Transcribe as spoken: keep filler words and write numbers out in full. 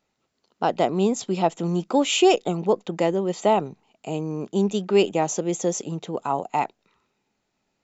but that means we have to negotiate and work together with them and integrate their services into our app